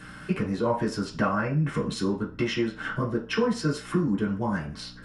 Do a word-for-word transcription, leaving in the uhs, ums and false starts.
and his officers dined from silver dishes on the choicest food and wines.